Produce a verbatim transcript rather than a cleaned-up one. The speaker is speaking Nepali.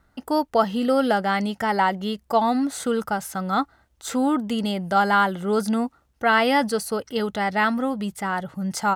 तपाईँको पहिलो लगानीका लागि कम शुल्कसँग छुट दिने दलाल रोज्नु प्रायजसो एउटा राम्रो विचार हुन्छ।